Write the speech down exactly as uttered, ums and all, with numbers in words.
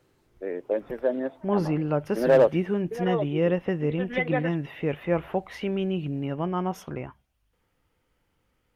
Mozilla tasebdit ur nettnadi ara tadrimt i yellan deffir Firefox iminig-nniḍen anaṣli.